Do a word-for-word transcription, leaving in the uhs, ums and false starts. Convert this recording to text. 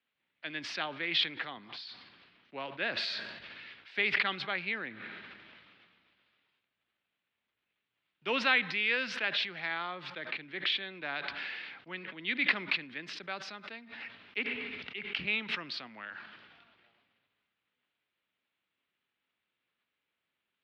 And then salvation comes. Well, this. Faith comes by hearing. Those ideas that you have, that conviction, that when, when you become convinced about something, it, it came from somewhere.